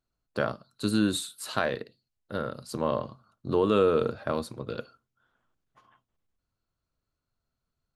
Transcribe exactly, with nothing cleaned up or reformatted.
对啊，就是菜，呃，什么罗勒还有什么的，